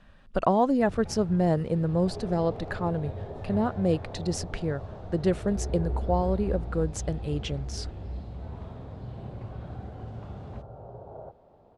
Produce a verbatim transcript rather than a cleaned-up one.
But all the efforts of men in the most developed economy cannot make to disappear the difference in the quality of goods and agents.